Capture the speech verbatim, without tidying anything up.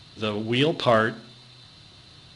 The wheel part